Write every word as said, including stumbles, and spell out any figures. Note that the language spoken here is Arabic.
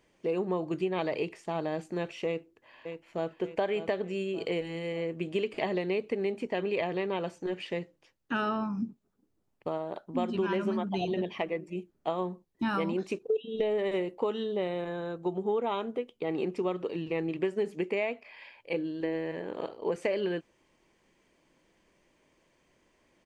تلاقيهم موجودين على اكس، على سناب شات. فبتضطري تاخدي آه، بيجيلك اعلانات ان انت تعملي اعلان على سناب شات. اه، دي فبرضه معلومة لازم اتعلم جديدة. الحاجات دي. اه. اه. يعني انت كل كل جمهور عندك، يعني انت برضه ال- يعني البيزنس بتاعك، ال- وسائل